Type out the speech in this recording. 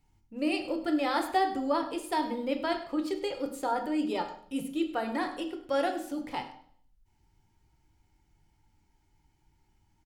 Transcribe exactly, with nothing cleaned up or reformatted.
में उपन्यास दा दूआ हिस्सा मिलने पर खुश ते उत्साहत होई गेआ। इसगी पढ़ना इक परम सुख ऐ।